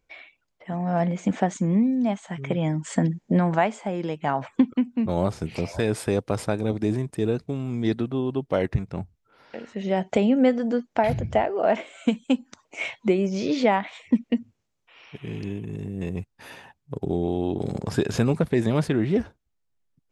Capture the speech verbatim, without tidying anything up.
Então eu olho assim e falo assim, hum, essa criança não vai sair legal. Nossa, então você, você ia passar a gravidez inteira com medo do, do parto, então. Eu já tenho medo do parto até agora, desde já. É, o... Você, você nunca fez nenhuma cirurgia?